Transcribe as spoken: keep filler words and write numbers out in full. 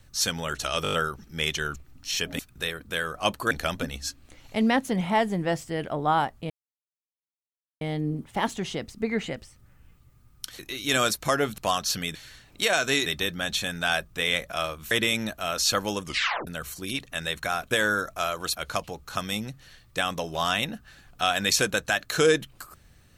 similar to other major shipping. They're, they're upgrading companies. And Matson has invested a lot in, in faster ships, bigger ships. You know, as part of the response to me, yeah, they, they did mention that they are uh, upgrading uh, several of the ships in their fleet, and they've got their uh, a couple coming down the line. Uh, and they said that that could